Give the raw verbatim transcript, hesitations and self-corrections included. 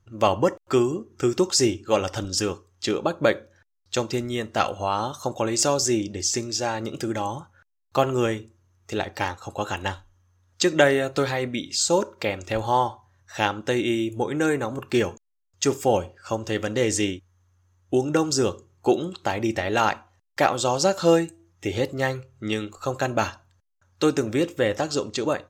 vào bất cứ thứ thuốc gì gọi là thần dược, chữa bách bệnh. Trong thiên nhiên tạo hóa không có lý do gì để sinh ra những thứ đó, con người thì lại càng không có khả năng. Trước đây tôi hay bị sốt kèm theo ho, khám Tây y mỗi nơi nó một kiểu, chụp phổi không thấy vấn đề gì. Uống đông dược cũng tái đi tái lại, cạo gió rác hơi thì hết nhanh nhưng không căn bản. Tôi từng viết về tác dụng chữa bệnh